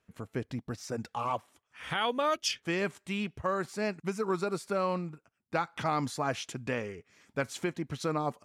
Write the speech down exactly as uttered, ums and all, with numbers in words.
for fifty percent off. How much? fifty percent. Visit rosettastone.com slash today. That's fifty percent off